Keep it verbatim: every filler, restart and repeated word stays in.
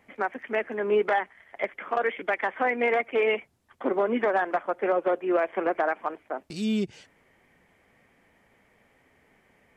ما فکر میکنم به افتخارش به کسایی میره که قربانی دادن به خاطر آزادی و اصالت در افغانستان. ای